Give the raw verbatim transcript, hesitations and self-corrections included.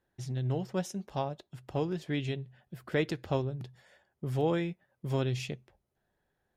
It lies in the northwestern part of Polish region of Greater Poland Voivodeship.